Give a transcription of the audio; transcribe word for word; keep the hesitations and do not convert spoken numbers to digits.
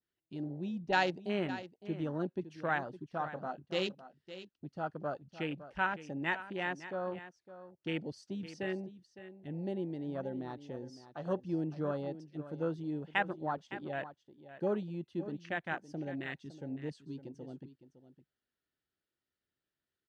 and we dive in to the Olympic trials. We talk about Dake, we talk about Jade Cox and that fiasco, Gable Steveson, and many, many other matches. I hope you enjoy it, and for those of you who haven't watched it yet, go to YouTube and check out some of the matches from this weekend's Olympic.